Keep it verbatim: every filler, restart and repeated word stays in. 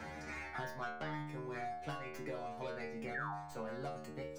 has my back, and we're planning to go on holiday together, so I love it to bits.